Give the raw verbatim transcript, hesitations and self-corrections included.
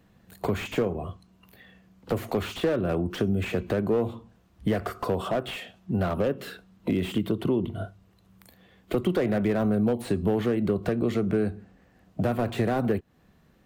Kościoła. To w Kościele uczymy się tego, jak kochać, nawet jeśli to trudne. To tutaj nabieramy mocy Bożej do tego, żeby dawać radę,